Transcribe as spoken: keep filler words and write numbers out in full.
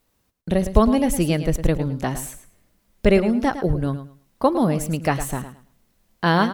Responde las siguientes preguntas. Pregunta uno. ¿Cómo es mi casa? A.